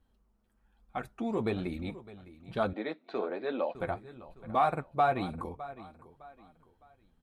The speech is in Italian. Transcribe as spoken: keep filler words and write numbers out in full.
Arturo Bellini, già direttore dell'opera Barbarigo.